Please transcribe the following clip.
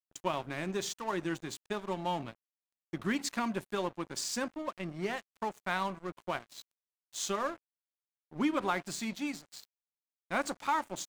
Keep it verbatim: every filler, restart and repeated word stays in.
twelve. Now, in this story, there's this pivotal moment. The Greeks come to Philip with a simple and yet profound request. Sir, we would like to see Jesus. Now, that's a powerful